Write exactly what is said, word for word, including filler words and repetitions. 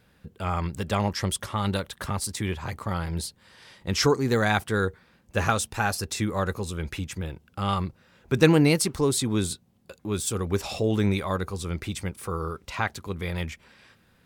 um, that Donald Trump's conduct constituted high crimes. And shortly thereafter, the House passed the two articles of impeachment. Um, but then when Nancy Pelosi was was sort of withholding the articles of impeachment for tactical advantage,